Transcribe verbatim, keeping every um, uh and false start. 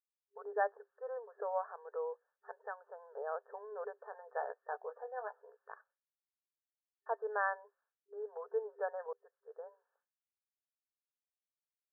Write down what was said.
우리가 죽기를 무서워함으로 한평생 매어 종 노릇하는 자였다고 설명하십니다. 하지만 이 모든 이전의 모습들은